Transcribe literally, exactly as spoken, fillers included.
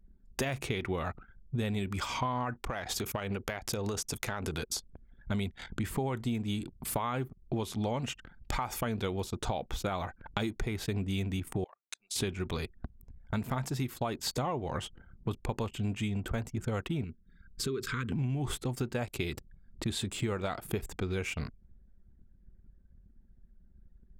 decade were, then you'd be hard-pressed to find a better list of candidates. I mean, before D and D five was launched, Pathfinder was the top seller, outpacing D and D four considerably. And Fantasy Flight Star Wars was published in June twenty thirteen, so it's had most of the decade to secure that fifth position.